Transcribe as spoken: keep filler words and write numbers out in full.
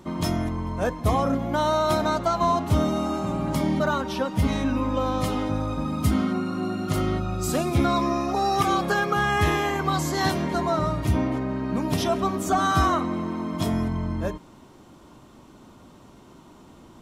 E torna una volta in braccio a chillula, se innamora di me, ma sentimi, non ci pensare.